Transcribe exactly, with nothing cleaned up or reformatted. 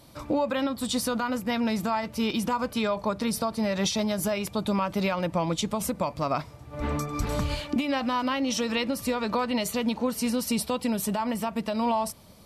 U Obrenovcu će se od danas dnevno izdavati, izdavati oko tristo rešenja za isplatu materijalne pomoći posle poplava. Dinar na najnižoj vrednosti ove godine, srednji kurs iznosi sto sedamnaest zarez nula osam